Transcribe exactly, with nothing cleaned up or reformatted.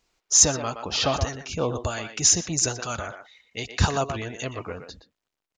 Cermak was shot and killed by Giuseppe Zangara, a Calabrian immigrant.